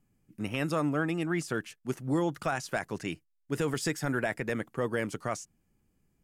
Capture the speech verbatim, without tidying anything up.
in hands-on learning and research with world-class faculty. With over six hundred academic programs across